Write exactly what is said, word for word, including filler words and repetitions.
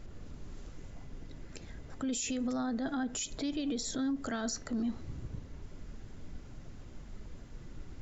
включи влада а четыре рисуем красками.